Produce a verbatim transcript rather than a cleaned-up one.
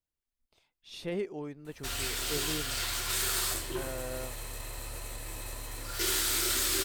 Şey oyunda çok iyi. Alien. Ee,